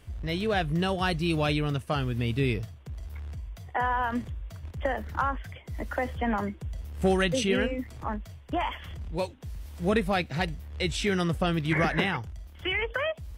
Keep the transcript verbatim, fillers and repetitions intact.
Now, you have no idea why you're on the phone with me, do you? Um, to ask a question on... For Ed Sheeran? On, yes. Well, what if I had Ed Sheeran on the phone with you right now? Seriously?